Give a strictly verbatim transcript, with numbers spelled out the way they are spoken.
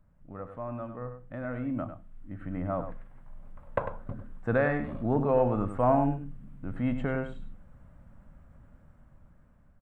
with our phone number and our email if you need help. Today, we'll go over the phone, the features,